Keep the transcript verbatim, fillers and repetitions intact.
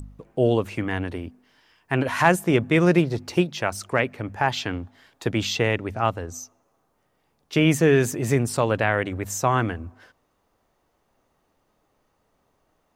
all of humanity, and it has the ability to teach us great compassion to be shared with others. Jesus is in solidarity with Simon,